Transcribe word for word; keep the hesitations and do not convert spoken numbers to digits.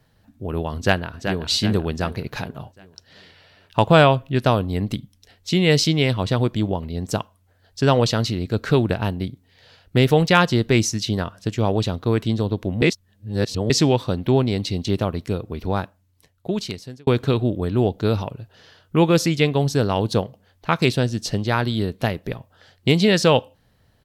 我的网站啊有新的文章可以看哦。好快哦，又到了年底，今年的新年好像会比往年早，这让我想起了一个客户的案例。每逢佳节倍思亲啊，这句话我想各位听众都不陌生，这是我很多年前接到的一个委托案，姑且称这位客户为洛哥好了。洛哥是一间公司的老总，他可以算是成家立业的代表。年轻的时候